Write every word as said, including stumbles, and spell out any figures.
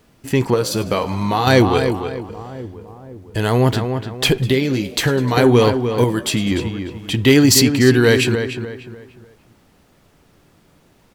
think less about my will, and I want to t- daily turn my will over to you, to daily seek your direction.